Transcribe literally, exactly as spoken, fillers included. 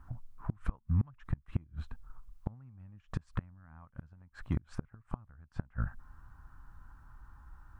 who felt much confused, only managed to stammer out as an excuse that her father had sent her.